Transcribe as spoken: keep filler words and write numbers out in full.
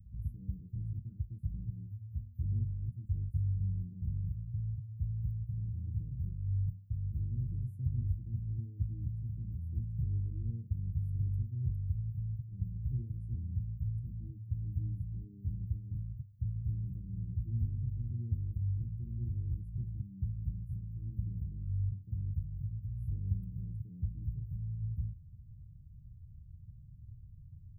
So it takes some practice, but uh, they're both awesome tricks, and um, so I thought I'd share with you. Uh, I want to take a second just to thank everyone who checked out my first tutorial video of the slide technique. Uh, pretty awesome technique I use daily when I drum. And um, if you haven't checked that video out, look down below in the description uh, section. There'll be a link to check that out. So uh, let's get right to the trick.